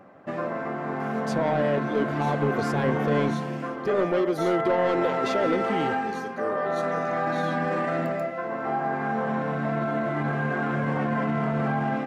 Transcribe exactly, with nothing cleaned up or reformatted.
Tired, Luke Harbour, the same thing. Dylan Weaver's moved on. Shay Linky.